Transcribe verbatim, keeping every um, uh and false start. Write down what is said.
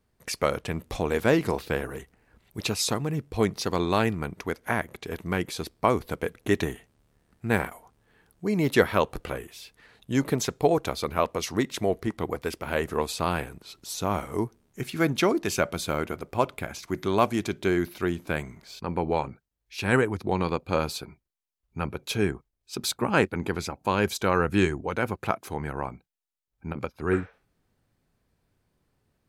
expert in polyvagal theory, which has so many points of alignment with ACT it makes us both a bit giddy. Now, we need your help, please. You can support us and help us reach more people with this behavioural science. So, if you've enjoyed this episode of the podcast, we'd love you to do three things. Number one, share it with one other person. Number two, subscribe and give us a five-star review, whatever platform you're on. And number three,